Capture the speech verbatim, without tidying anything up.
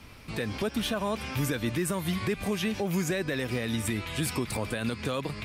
Poitou-Charentes, vous avez des envies, des projets, on vous aide à les réaliser. Jusqu'au trente et un octobre,